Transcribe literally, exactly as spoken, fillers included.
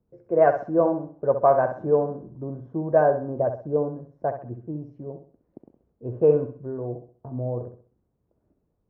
creación, propagación, dulzura, admiración, sacrificio, ejemplo, amor.